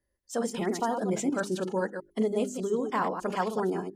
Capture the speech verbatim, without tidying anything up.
So his parents filed a missing persons report, and then they flew out from California